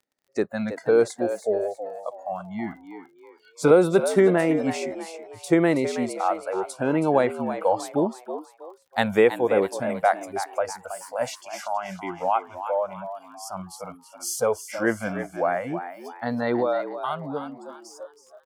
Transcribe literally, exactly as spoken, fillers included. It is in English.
it, then the curse will fall upon you. So those are the two main issues. The two main issues are that they were turning away from the gospel, and therefore they were turning back to this place of the flesh to try and be right with God in some sort of self-driven way, and they were unwilling to accept